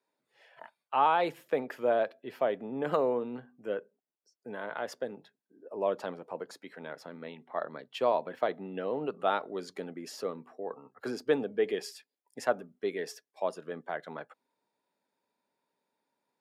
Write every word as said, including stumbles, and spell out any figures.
I think that if I'd known that, and I spend a lot of time as a public speaker now, it's my main part of my job, but if I'd known that that was going to be so important, because it's been the biggest, it's had the biggest positive impact on my